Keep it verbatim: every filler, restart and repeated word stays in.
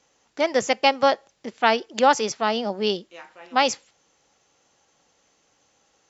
then the second bird fly yours is flying away mine is